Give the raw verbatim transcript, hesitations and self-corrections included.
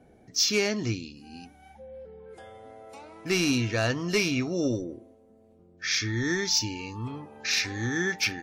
千里。利人利物，时行时止。